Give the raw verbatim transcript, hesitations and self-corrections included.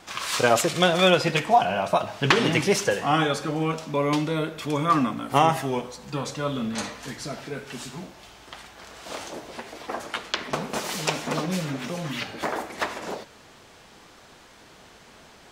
Fräsigt. Men, men sitter det kvar här i alla fall? Det blir mm. lite klister. Ja, jag ska ha bara de där två hörnan där för ja. att få dödskallen i exakt rätt position.